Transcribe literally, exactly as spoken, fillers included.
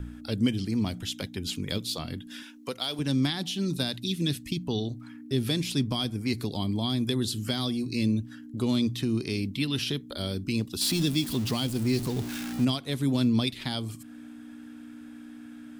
Admittedly, my perspective is from the outside, but I would imagine that even if people eventually buy the vehicle online, there is value in going to a dealership, uh, being able to see the vehicle, drive the vehicle. Not everyone might have